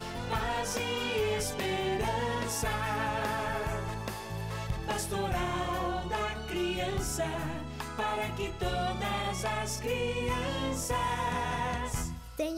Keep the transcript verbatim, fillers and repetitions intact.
Paz e esperança, Pastoral da Criança, para que todas as crianças